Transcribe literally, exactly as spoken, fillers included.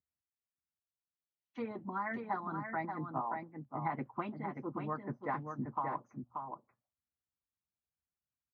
She admired she Helen Frankenthal and had acquaintance with the work of Jackson Pollock.